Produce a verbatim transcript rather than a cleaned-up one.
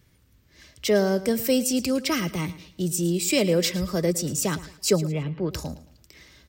这跟飞机丢炸弹以及血流成河的景象迥然不同。